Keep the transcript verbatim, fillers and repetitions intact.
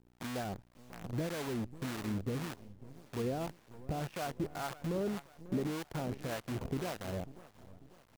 لا دروي سوري دني بويا پاشاتی آسمان لنێو پاشاتی خودادایە